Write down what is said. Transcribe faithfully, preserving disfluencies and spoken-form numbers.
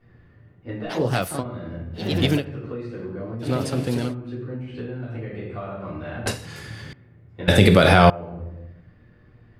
We'll have fun, and even if the place that we're going is not something that I'm super interested in, I think I get caught up on that. And I think about how